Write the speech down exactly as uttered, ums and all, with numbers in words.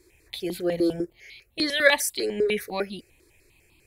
He's waiting. He's resting before he